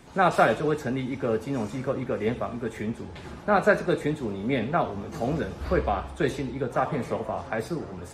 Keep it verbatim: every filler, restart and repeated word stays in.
那再来就会成立一个金融机构、一个联防、一个群组。那在这个群组里面，那我们同仁会把最新的一个诈骗手法，还是我们